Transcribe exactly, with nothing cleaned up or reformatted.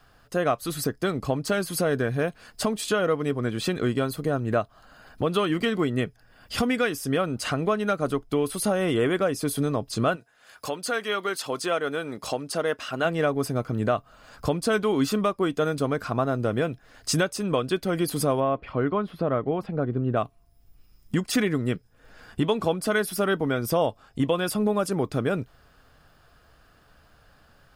택 압수수색 등 검찰 수사에 대해 청취자 여러분이 보내주신 의견 소개합니다. 먼저 육일구이 님, 혐의가 있으면 장관이나 가족도 수사에 예외가 있을 수는 없지만 검찰개혁을 저지하려는 검찰의 반항이라고 생각합니다. 검찰도 의심받고 있다는 점을 감안한다면 지나친 먼지털기 수사와 별건 수사라고 생각이 듭니다. 육칠일육 님, 이번 검찰의 수사를 보면서 이번에 성공하지 못하면